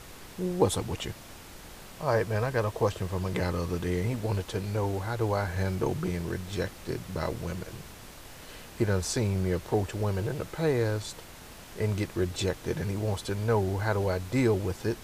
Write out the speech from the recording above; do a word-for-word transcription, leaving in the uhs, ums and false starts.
What's up with you? Alright, man, I got a question from a guy the other day, and he wanted to know, how do I handle being rejected by women? He done seen me approach women in the past and get rejected, and he wants to know, how do I deal with it